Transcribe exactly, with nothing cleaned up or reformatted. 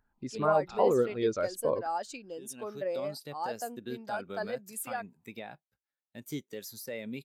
smiled tolerantly as I spoke. Sjutton stepptes debuttalbumet Find the Gap, en titel som säger mycket